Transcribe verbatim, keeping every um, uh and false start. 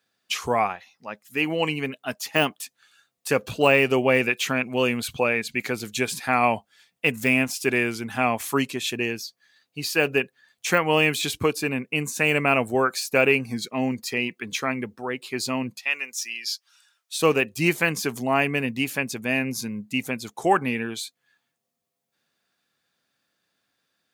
try. Like they won't even attempt to play the way that Trent Williams plays because of just how advanced it is and how freakish it is. He said that Trent Williams just puts in an insane amount of work studying his own tape and trying to break his own tendencies so that defensive linemen and defensive ends and defensive coordinators